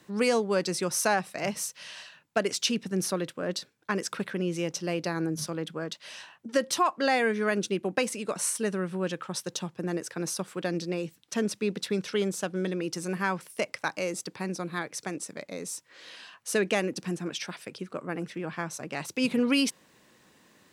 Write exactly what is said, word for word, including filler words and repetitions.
real wood as your surface, but it's cheaper than solid wood and it's quicker and easier to lay down than solid wood. The top layer of your engineered board, basically you've got a slither of wood across the top and then it's kind of softwood underneath, tends to be between three and seven millimetres, and how thick that is depends on how expensive it is. So again, it depends how much traffic you've got running through your house, I guess. But you can re-